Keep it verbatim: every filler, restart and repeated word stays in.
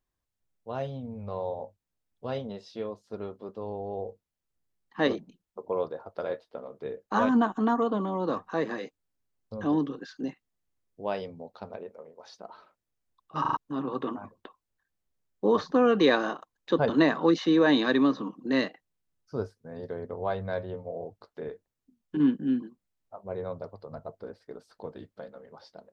ワインの、ワインに使用するブドウを取るはい。ところで働いてたので、ワイン、ああ、な、なるほど、なるほど。はいはい。なるほなので、どですね。ワインもかなり飲みました。ああ、なるほど、なはい。るほど。オーストラリア、ちょっはい。とね、美味しいワインありますもんね。そうですね。いろいろワイナリーも多くて、うんうん。あんまり飲んだことなかったですけど、そこでいっぱい飲みましたね。